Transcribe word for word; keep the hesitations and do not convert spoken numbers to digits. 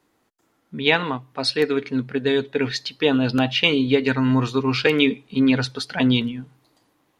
Мьянма последовательно придает первостепенное значение ядерному разоружению и нераспространению.